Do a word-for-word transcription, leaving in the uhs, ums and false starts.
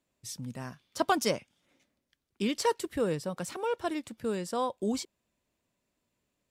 있습니다. 첫 번째, 일 차 투표에서, 그러니까 삼월 팔일 투표에서 오십